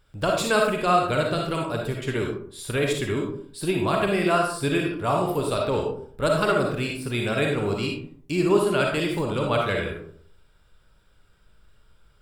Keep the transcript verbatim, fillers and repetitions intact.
దక్షిణాఫ్రికా గణతంత్రం అధ్యక్షుడు శ్రేష్ఠుడు శ్రీ మాటెమేలా సిరిల్ రామఫోసాతో ప్రధానమంత్రి శ్రీ నరేంద్ర మోదీ ఈ రోజున టెలిఫోన్లో మాట్లాడారు.